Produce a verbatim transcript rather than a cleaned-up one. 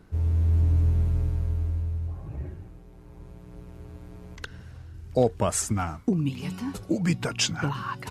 Opasna. Umiljata. Ubitačna. Blaga.